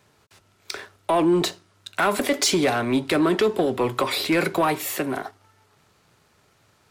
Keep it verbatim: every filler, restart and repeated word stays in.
Ond a fydde ti am i gymaint o bobl golli'r gwaith yna?